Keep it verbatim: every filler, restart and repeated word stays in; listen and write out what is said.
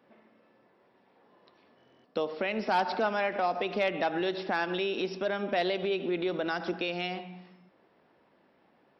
तो फ्रेंड्स, आज का हमारा टॉपिक है डब्ल्यू एच फैमिली। इस पर हम पहले भी एक वीडियो बना चुके हैं।